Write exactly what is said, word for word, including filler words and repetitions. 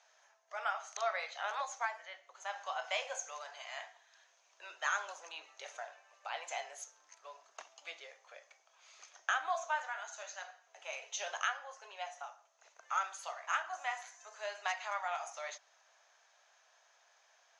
run out of storage. And I'm not surprised I did, because I've got a Vegas vlog on here. The angle's gonna be different, but I need to end this vlog video quick. I'm not surprised I ran out of storage. Okay, do you know, the angle's gonna be messed up. I'm sorry. The angle's messed because my camera ran out of storage.